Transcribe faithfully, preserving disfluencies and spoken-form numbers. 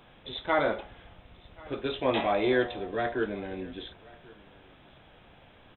just kind of put this one by ear to the record and then just